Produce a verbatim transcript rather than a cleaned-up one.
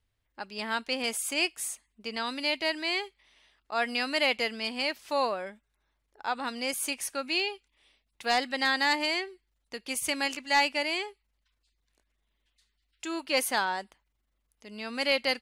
अब यहाँ पे है सिक्स डिनोमिनेटर में और न्यूमरेटर में है फोर। अब हमने सिक्स को भी ट्वेल्व बनाना है, तो किससे मल्टीप्लाई करें? टू के साथ। तो न्यूमरेटर